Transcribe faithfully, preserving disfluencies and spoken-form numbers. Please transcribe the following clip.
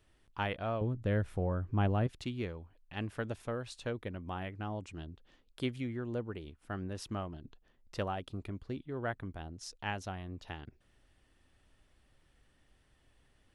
I owe, therefore, my life to you, and for the first token of my acknowledgment, give you your liberty from this moment, till I can complete your recompense as I intend.